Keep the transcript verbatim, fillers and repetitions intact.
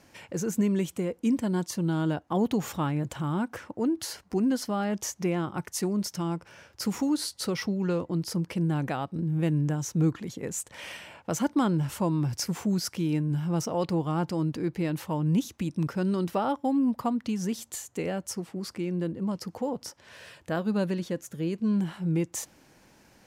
Es ist nämlich der internationale autofreie Tag und bundesweit der Aktionstag zu Fuß, zur Schule und zum Kindergarten, wenn das möglich ist. Was hat man vom Zu-Fuß-Gehen, was Auto, Rad und Ö P N V nicht bieten können? Und warum kommt die Sicht der Zu-Fuß-Gehenden immer zu kurz? Darüber will ich jetzt reden mit